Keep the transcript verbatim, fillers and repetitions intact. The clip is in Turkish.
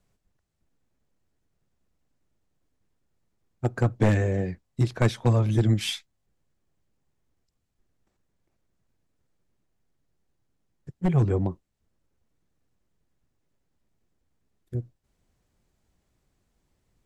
Aga be. İlk aşk olabilirmiş. Öyle oluyor mu?